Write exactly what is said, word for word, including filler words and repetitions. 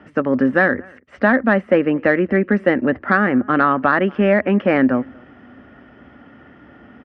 desserts. Start by saving thirty-three percent with Prime on all body care and candles.